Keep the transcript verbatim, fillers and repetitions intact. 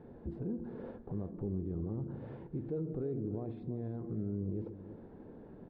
ponad pół miliona i ten projekt właśnie jest